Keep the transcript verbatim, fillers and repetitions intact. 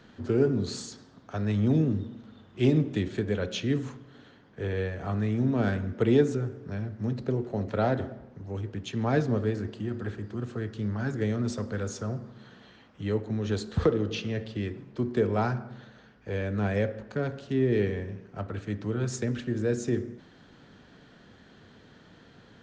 anos a nenhum ente federativo, é, a nenhuma empresa, né? Muito pelo contrário, vou repetir mais uma vez aqui, a Prefeitura foi quem mais ganhou nessa operação e eu, como gestor, eu tinha que tutelar, é, na época, que a Prefeitura sempre fizesse